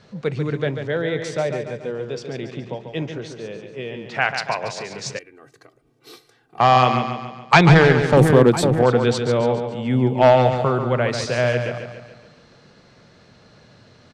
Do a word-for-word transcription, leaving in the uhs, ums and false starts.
but he would have been very excited that there are this many people interested in tax policy in the state of North Dakota. Um, I'm here in full-throated support of this bill. You all heard what I said.